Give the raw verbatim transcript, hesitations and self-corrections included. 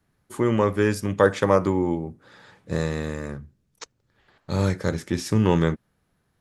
Fui uma vez num parque chamado. é, Ai, cara, esqueci o nome